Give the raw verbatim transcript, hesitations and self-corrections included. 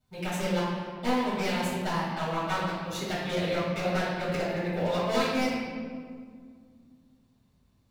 mikä siellä on vielä sitä, että ollaan tarkattu sitä kielioppia, kaikki on pitänyt niin olla oikein.